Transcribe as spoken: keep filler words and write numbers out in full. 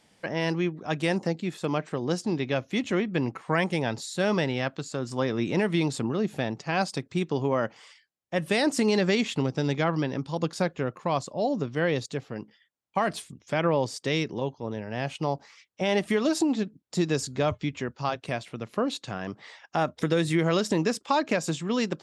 And we, again, thank you so much for listening to Gut Future. We've been cranking on so many episodes lately, interviewing some really fantastic people who are advancing innovation within the government and public sector across all the various different parts, federal, state, local, and international. And if you're listening to, to this Gut Future podcast for the first time, uh, for those of you who are listening, this podcast is really the